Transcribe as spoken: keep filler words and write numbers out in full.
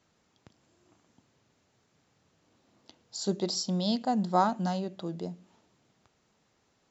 суперсемейка два на ютубе